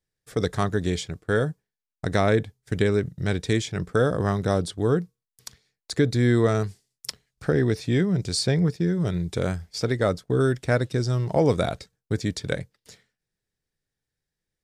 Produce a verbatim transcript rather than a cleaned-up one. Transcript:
for the Congregation of Prayer, a guide for daily meditation and prayer around God's Word. It's good to uh, pray with you and to sing with you and uh, study God's Word, catechism, all of that with you today.